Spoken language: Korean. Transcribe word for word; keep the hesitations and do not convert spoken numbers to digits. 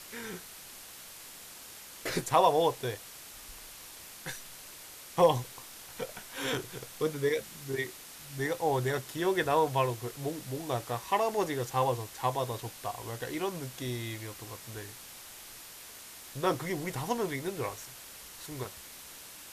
잡아먹었대. 어. 근데 내가 내, 내가 어 내가 기억에 남은 바로 그 뭔- 뭔가 약간 할아버지가 잡아서 잡아다 줬다 뭐 약간 이런 느낌이었던 것 같은데 난 그게 우리 다섯 명도 있는 줄 알았어 순간.